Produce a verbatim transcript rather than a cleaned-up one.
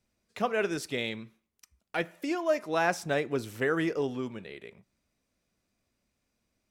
coming out of this game, I feel like last night was very illuminating.